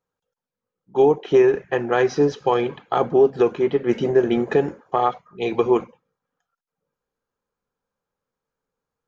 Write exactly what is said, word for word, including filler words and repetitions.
Goat Hill and Ricer's Point are both located within the Lincoln Park neighborhood.